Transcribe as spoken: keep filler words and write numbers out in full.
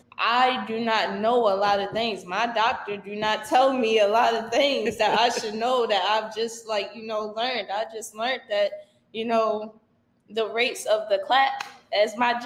I do not know a lot of things. My doctor do not tell me a lot of things that I should know that I've just like, you know, learned. I just learned that, you know, the rates of the clap as my